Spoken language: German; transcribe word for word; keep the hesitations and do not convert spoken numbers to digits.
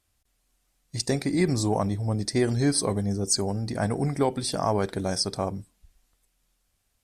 Ich denke ebenso an die humanitären Hilfsorganisationen, die eine unglaubliche Arbeit geleistet haben.